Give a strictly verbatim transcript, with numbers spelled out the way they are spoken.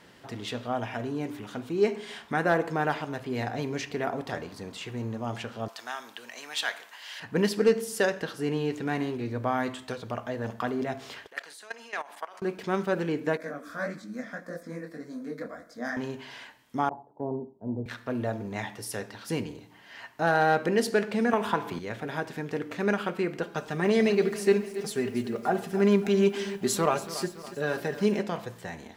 اللي شغالة حاليا في الخلفية. مع ذلك ما لاحظنا فيها أي مشكلة أو تعليق، زي ما تشوفين النظام شغال تمام بدون أي مشاكل. بالنسبة للسعة التخزينية ثمانية جيجا بايت وتعتبر أيضا قليلة، لكن سوني هي وفرت لك منفذ للذاكرة الخارجية حتى اثنين وثلاثين جيجا بايت، يعني ما راح تكون عندك قلة من ناحية السعة التخزينية. آه بالنسبة للكاميرا الخلفية، فالهاتف يمتلك كاميرا خلفية بدقة ثمانية ميجا بكسل، تصوير فيديو ألف وثمانين بي بسرعة ثلاثين إطار في الثانية.